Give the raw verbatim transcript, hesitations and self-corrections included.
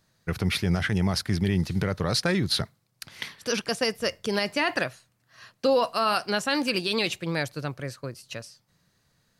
в том числе ношение масок и измерение температуры, остаются. Что же касается кинотеатров, то э, на самом деле я не очень понимаю, что там происходит сейчас.